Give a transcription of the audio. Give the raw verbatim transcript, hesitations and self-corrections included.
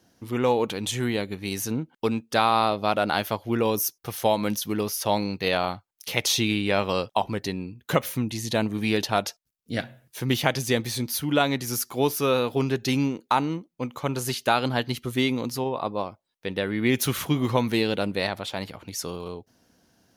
Willow und Angeria gewesen. Und da war dann einfach Willows Performance, Willows Song der catchigere, auch mit den Köpfen, die sie dann revealed hat. Ja. Für mich hatte sie ein bisschen zu lange dieses große, runde Ding an und konnte sich darin halt nicht bewegen und so. Aber wenn der Reveal zu früh gekommen wäre, dann wäre er wahrscheinlich auch nicht so